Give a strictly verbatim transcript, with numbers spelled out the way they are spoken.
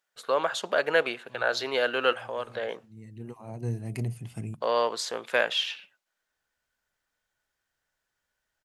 أصل هو محسوب أجنبي، فكانوا آه، عايزين يقللوا الحوار ده يعني. عشان يقللوا عدد الأجانب في الفريق. آه، بس ما ينفعش.